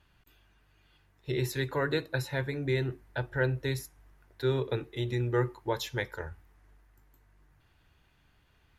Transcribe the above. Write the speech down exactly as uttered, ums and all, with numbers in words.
He is recorded as having been apprenticed to an Edinburgh watchmaker.